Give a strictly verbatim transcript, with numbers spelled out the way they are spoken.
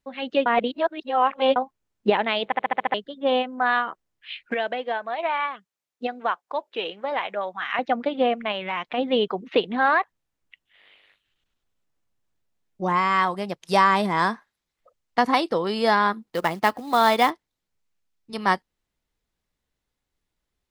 Cô hay chơi bài đi nhớ với nhau mê không? Dạo này ta ta ta ta cái game ờ, rờ pê giê mới ra. Nhân vật cốt truyện với lại đồ họa trong cái game này là cái gì cũng xịn hết. Wow, game nhập vai hả? Tao thấy tụi ờ, tụi bạn tao cũng mê đó. Nhưng mà